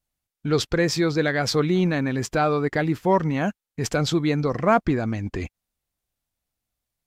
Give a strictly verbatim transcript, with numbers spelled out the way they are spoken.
Los precios de la gasolina en el estado de California están subiendo rápidamente.